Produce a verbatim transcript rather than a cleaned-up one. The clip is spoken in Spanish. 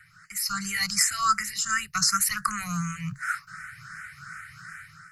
solidarizó, qué sé yo, y pasó a ser como un,